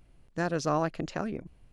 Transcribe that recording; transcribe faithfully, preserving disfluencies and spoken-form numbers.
That is all I can tell you.